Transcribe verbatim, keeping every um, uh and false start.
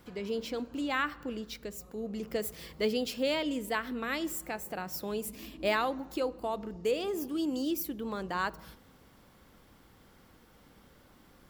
da gente ampliar políticas públicas, da gente realizar mais castrações, é algo que eu cobro desde o início do mandato.